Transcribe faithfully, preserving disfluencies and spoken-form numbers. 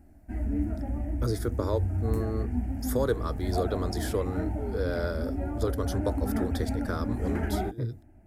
Also ich würde behaupten, vor dem Abi sollte man sich schon, äh, sollte man schon Bock auf Tontechnik haben und äh,